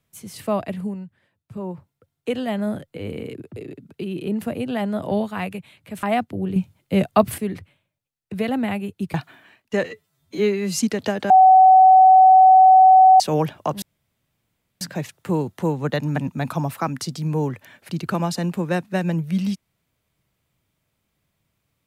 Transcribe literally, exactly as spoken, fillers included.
for, at hun på et eller andet, øh, inden for et eller andet årrække, kan få ejerbolig øh, opfyldt, vel at mærke i gang. Der, jeg vil sige, der, der, der er opskrift på, på hvordan man, man kommer frem til de mål. Fordi det kommer også an på, hvad, hvad man vil